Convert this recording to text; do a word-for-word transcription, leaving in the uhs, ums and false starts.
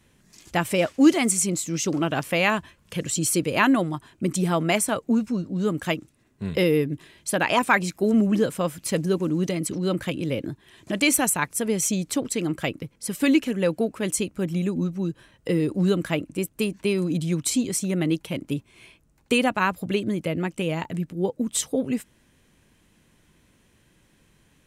Der er færre uddannelsesinstitutioner, der er færre, kan du sige, C V R-numre, men de har jo masser af udbud ude omkring. Mm. Øhm, så der er faktisk gode muligheder for at tage videregående uddannelse ude omkring i landet. Når det så er sagt, så vil jeg sige to ting omkring det. Selvfølgelig kan du lave god kvalitet på et lille udbud øh, ude omkring. Det, det, det er jo idioti at sige, at man ikke kan det. Det, der bare er problemet i Danmark, det er, at vi bruger utrolig